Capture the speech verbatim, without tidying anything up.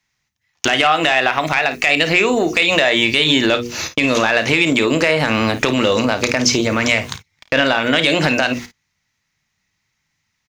Là do vấn đề là không phải là cây nó thiếu cái vấn đề gì cái gì lực, nhưng ngược lại là thiếu dinh dưỡng cái thằng trung lượng là cái canxi và magie, cho nên là nó vẫn hình thành